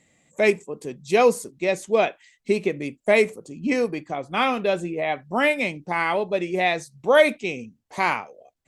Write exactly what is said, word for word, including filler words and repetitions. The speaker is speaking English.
faithful to Joseph, guess what? He can be faithful to you, because not only does he have bringing power, but he has breaking power.